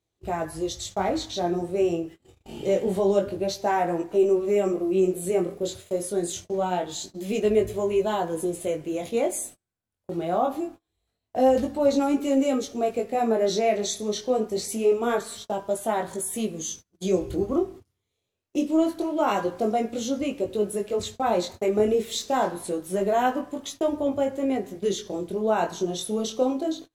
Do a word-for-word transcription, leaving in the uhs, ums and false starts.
estes pais que já não veem eh, o valor que gastaram em novembro e em dezembro com as refeições escolares devidamente validadas em sede de I R S, como é óbvio. Uh, depois não entendemos como é que a Câmara gera as suas contas se em março está a passar recibos de outubro. E por outro lado também prejudica todos aqueles pais que têm manifestado o seu desagrado porque estão completamente descontrolados nas suas contas